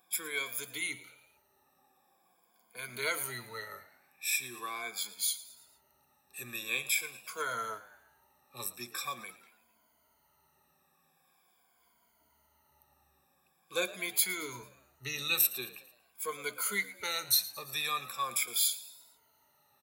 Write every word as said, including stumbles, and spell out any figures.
Tree of the deep, and everywhere she rises in the ancient prayer of becoming. Let me too be lifted from the creek beds of the unconscious